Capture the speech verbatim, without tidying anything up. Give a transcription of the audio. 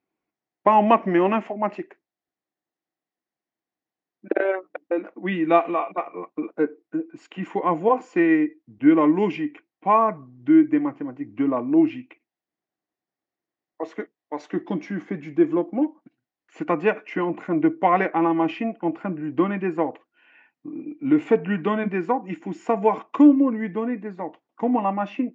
Pas en maths, mais en informatique. Heu, l oui, la la la la heu heu, ce qu'il faut avoir, c'est de la logique, pas de des mathématiques, de la logique. Parce que parce que quand tu fais du développement, c'est-à-dire tu es en train de parler à la machine, en train de lui donner des ordres. L le fait de lui donner des ordres, il faut savoir comment lui donner des ordres, comment la machine